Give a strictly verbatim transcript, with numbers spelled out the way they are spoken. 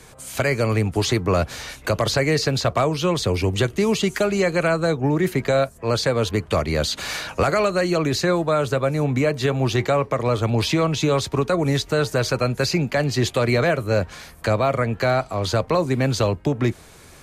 freguen l'impossible, que persegueix sense pausa els seus objectius i que li agrada glorificar les seves victòries. La gala d'ahir al Liceu va esdevenir un viatge musical per les emocions i els protagonistes de setanta-cinc anys d'Història Verda, que va arrencar els aplaudiments del públic